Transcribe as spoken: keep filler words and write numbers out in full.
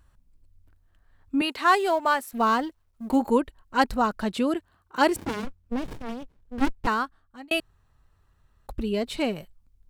મીઠાઈઓમાં સ્વાલ, ગુગુટ અથવા ખજૂર, અરસી, મિઠાઈ, ગટ્ટા અને ગુલાબ જામુન લોકપ્રિય છે.